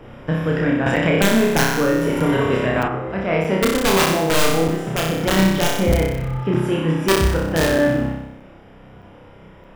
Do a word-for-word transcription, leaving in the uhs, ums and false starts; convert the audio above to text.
a flickering dust. Okay, if I move backwards, it's a little bit better. Okay, so this is a lot more wearable. This is like a denim jacket. You can see the zip's got the